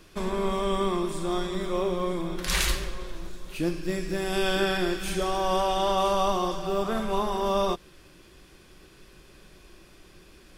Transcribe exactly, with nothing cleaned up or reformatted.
Kendide çadırıma